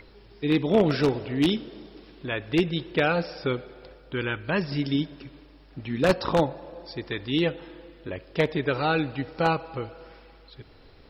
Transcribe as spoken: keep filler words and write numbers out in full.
Célébrons aujourd'hui la dédicace de la basilique du Latran, c'est-à-dire la cathédrale du pape, cette